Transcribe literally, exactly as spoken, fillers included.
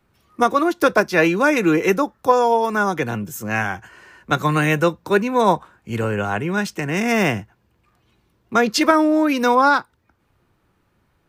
まあこの人たちはいわゆる江戸っ子なわけなんですが、まあこの江戸っ子にもいろいろありましてね。まあ一番多いのは、